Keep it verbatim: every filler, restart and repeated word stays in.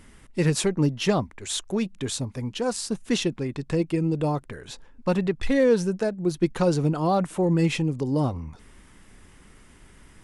It had certainly jumped or squeaked or something just sufficiently to take in the doctors, but it appears that that was because of an odd formation of the lung.